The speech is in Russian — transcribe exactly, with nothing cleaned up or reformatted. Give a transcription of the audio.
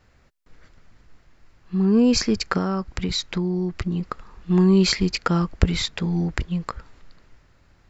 мыслить как преступник мыслить как преступник